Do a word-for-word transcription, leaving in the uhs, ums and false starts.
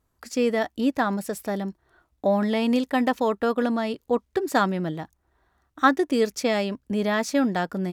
ചെയ്ത ഈ താമസസ്ഥലം ഓൺലൈനിൽ കണ്ട ഫോട്ടോകളുമായി ഒട്ടും സാമ്യമല്ല; അത് തീർച്ചയായും നിരാശ ഉണ്ടാക്കുന്നെ.